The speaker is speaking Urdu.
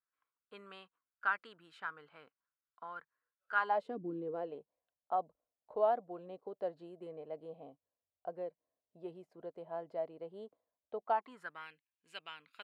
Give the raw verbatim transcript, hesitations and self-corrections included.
ان میں کاٹی بھی شامل ہے اور کالاشا بولنے والے اب کھوار بولنے کو ترجیح دینے لگے ہیں۔ اگر یہی صورتحال جاری رہی تو کاٹی زبان زبان ختم